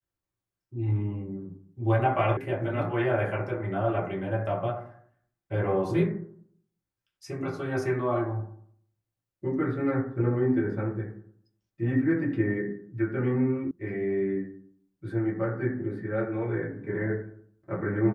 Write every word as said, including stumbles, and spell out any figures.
Mm, buena parte que apenas voy a dejar terminada la primera etapa, pero sí, siempre estoy haciendo algo. Muy persona, suena muy interesante. Sí, fíjate que yo también, eh, pues en mi parte de curiosidad, ¿no? De querer aprender un